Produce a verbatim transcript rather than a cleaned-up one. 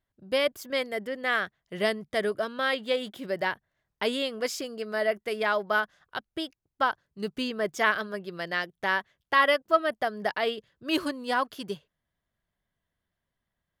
Batsman ꯑꯗꯨꯅ run ꯇꯔꯨꯛ ꯑꯃ ꯌꯩꯈꯤꯕꯗ ꯑꯌꯦꯡꯕꯁꯤꯡꯒꯤ ꯃꯔꯛꯇ ꯌꯥꯎꯕ ꯑꯄꯤꯛꯄ ꯅꯨꯄꯤꯃꯆꯥ ꯑꯃꯒꯤ ꯃꯅꯥꯛꯇ ꯇꯥꯔꯛꯄ ꯃꯇꯝꯗ ꯑꯩ ꯃꯤꯍꯨꯟ ꯌꯥꯎꯈꯤꯗꯦ ꯫